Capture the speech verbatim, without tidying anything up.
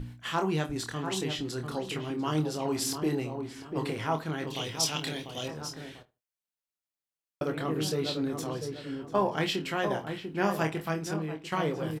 how do we have these conversations in culture? My mind is always spinning. Okay, how can I apply this? How can I apply this? Other conversation, it's always, oh, I should try that. Now if I could find somebody to try it with.